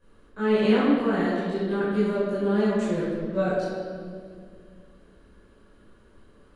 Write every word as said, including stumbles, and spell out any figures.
I am glad you did not give up the Nile trip, but